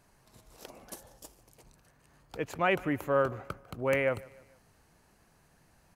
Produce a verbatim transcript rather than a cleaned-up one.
It's my preferred way of